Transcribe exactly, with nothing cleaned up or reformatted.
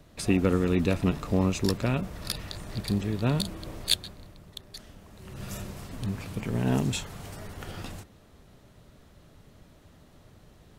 So you've got a really definite corner to look at. You can do that. And flip it around.